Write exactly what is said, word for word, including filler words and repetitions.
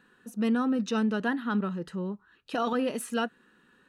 به نام جان دادن همراه تو که آقای اسلات